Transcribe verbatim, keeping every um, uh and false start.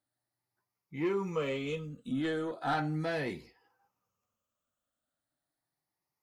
You mean you and me?